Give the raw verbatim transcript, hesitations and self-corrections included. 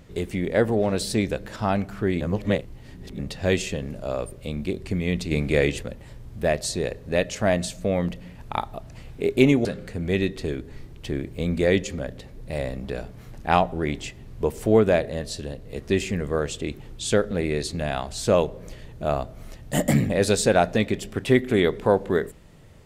If you ever want to see the concrete implementation of community engagement, that's it. That transformed uh, anyone committed to to engagement and uh, outreach before that incident at this university certainly is now. So, uh, as I said, I think it's particularly appropriate